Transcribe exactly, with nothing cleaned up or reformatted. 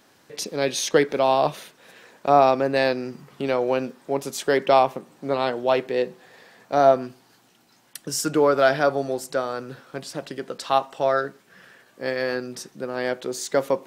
and I just scrape it off, um, and then you know when once it's scraped off, then I wipe it. Um, this is the door that I have almost done. I just have to get the top part, and then I have to scuff up